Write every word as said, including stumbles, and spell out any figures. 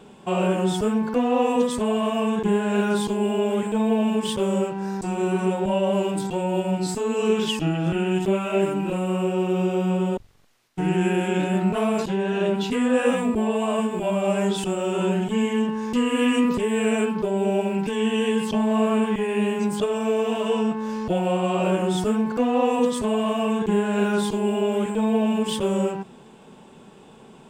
安身高唱耶稣永生，死亡从此是真的。愿那千千万万声音惊天动地传云层，欢声高唱耶稣永生。